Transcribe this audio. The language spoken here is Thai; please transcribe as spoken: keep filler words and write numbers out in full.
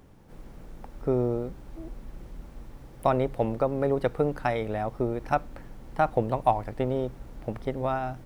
คือตอนนี้ผมก็ไม่รู้จะพึ่งใครอีกแล้วคือถ้าถ้าผมต้องออกจากที่นี่ผมคิดว่า